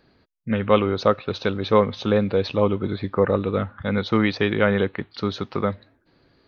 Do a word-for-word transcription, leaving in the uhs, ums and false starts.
Me ei palu ju sakslastel või soomlastel enda eest laulupidusid korraldada, enne suviseid jaanilõkkeid tuissutada.